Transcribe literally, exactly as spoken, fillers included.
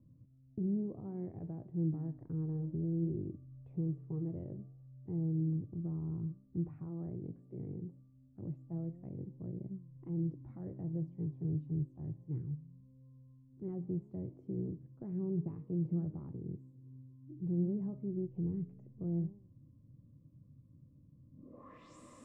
You are about to embark on a really transformative and raw, empowering experience that we're so excited for you. And part of this transformation starts now. As we start to ground back into our bodies, to really help you reconnect with